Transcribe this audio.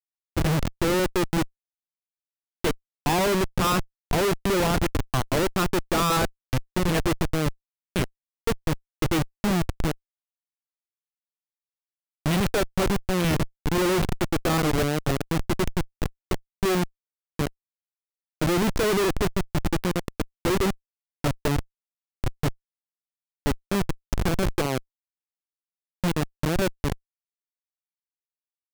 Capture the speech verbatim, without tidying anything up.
all of the concepts, all the theological, all the concepts of God, and everything. And then he starts focusing on the relationship with God alone. And when we celebrate a